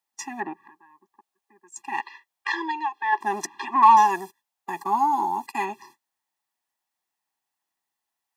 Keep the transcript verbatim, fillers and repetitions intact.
activity for them to see this cat coming up at them to give them a hug. Like, oh, okay.